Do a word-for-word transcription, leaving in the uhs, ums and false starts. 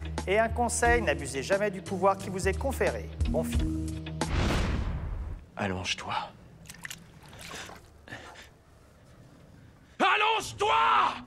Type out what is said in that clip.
Et un conseil, n'abusez jamais du pouvoir qui vous est conféré. Bon film. Allonge-toi. Allonge-toi!